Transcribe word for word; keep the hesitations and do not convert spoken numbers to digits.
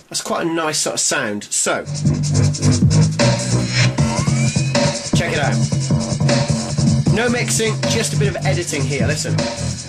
That's quite a nice sort of sound. So, check it out. No mixing, just a bit of editing here. Listen.